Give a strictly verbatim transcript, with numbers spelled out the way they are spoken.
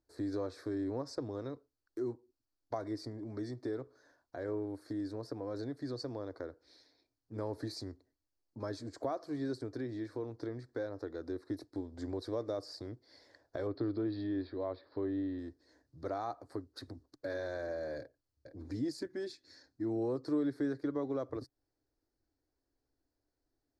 Fiz, eu acho que foi uma semana. Eu paguei assim um mês inteiro. Aí eu fiz uma semana, mas eu nem fiz uma semana, cara. Não, eu fiz sim. Mas os quatro dias, assim, os três dias foram um treino de perna, tá ligado? Eu fiquei, tipo, desmotivadaço, assim. Aí outros dois dias, eu acho que foi. Bra... Foi, tipo, é... bíceps. E o outro, ele fez aquele bagulho lá pra